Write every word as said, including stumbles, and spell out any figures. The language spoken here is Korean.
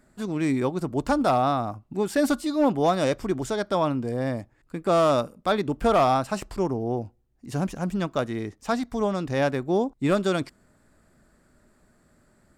우리 여기서 못한다. 뭐 센서 찍으면 뭐하냐. 애플이 못 사겠다고 하는데. 그러니까 빨리 높여라. 사십 퍼센트로. 이천삼십 년까지. 사십 퍼센트는 돼야 되고 이런저런